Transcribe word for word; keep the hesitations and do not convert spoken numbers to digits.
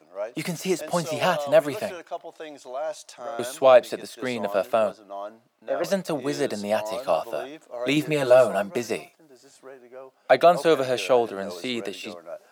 right? You can see its pointy so, hat and everything. Who swipes at the screen of her phone. There isn't a wizard in the attic, Arthur. Leave me alone, I'm busy. I glance over her shoulder and see that she's